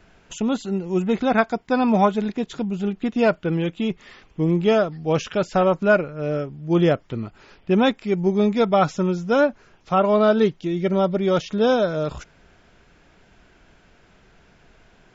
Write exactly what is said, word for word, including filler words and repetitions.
Ishimiz o'zbeklar haqiqatan ham muhojirlikka chiqib buzilib ketyaptimi yoki bunga boshqa sabablar bo'lyaptimi? Demak, bugungi bahsimizda farg'onalik yigirma bir yoshli